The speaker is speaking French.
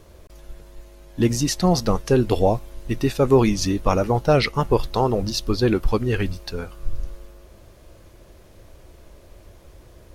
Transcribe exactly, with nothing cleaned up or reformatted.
L'existence d'un tel droit était favorisée par l'avantage important dont disposait le premier éditeur.